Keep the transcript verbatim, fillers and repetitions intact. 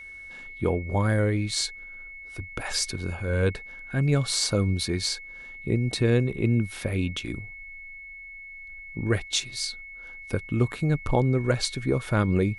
your Wiries, the best of the herd, and your Soameses in turn invade you. Wretches, that looking upon the rest of your family